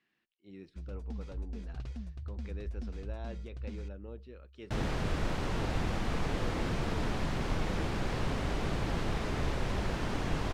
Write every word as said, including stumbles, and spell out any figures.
y disfrutar un poco también de la, como que de esta soledad. Ya cayó la noche, aquí es...